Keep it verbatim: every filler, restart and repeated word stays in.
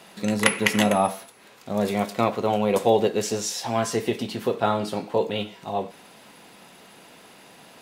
I'm going to zip this nut off. Otherwise you're going to have to come up with your own way to hold it. This is, I want to say fifty-two foot-pounds, don't quote me. I'll